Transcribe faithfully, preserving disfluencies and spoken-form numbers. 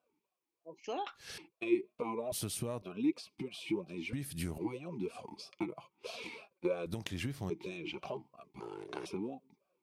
Bonsoir. Et parlons ce soir de l'expulsion des Juifs du Royaume de France. Alors, euh, donc les Juifs ont été, j'apprends, grâce à vous,